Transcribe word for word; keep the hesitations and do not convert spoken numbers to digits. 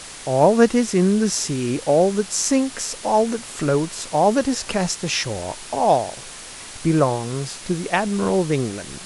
All that is in the sea, all that sinks, all that floats, all that is cast ashore, all belongs to the Admiral of England.